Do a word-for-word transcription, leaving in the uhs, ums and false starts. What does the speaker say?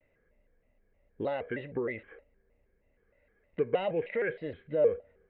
Life is brief. The Bible stresses, though,